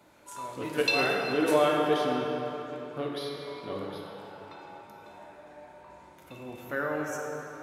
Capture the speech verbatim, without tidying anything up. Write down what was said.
So leader line, fishing hooks, no hooks. The little ferrules.